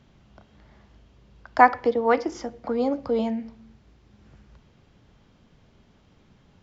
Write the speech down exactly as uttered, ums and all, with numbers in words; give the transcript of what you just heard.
как переводится queen queen